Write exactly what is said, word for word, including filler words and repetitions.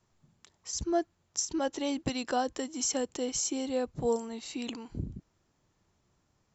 смотреть бригада десятая серия полный фильм